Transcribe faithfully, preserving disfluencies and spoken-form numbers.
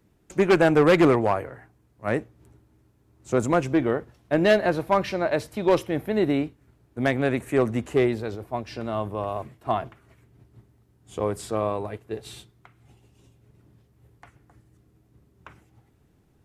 bigger than the regular wire, right? So it's much bigger. And then as a function, as t goes to infinity, the magnetic field decays as a function of uh, time. So it's uh, like this.